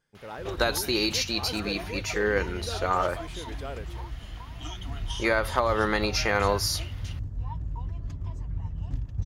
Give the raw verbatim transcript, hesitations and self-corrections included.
That's the H D T V feature, and uh, you have however many channels.